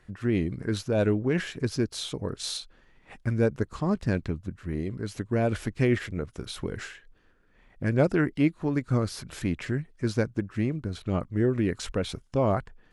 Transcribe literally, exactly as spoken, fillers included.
dream is that a wish is its source, and that the content of the dream is the gratification of this wish. Another equally constant feature is that the dream does not merely express a thought,